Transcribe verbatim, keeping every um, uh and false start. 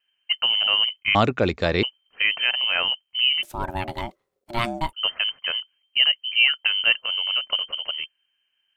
ആറ് കളിക്കാരെ ഫോർവേഡുകൾ രണ്ട്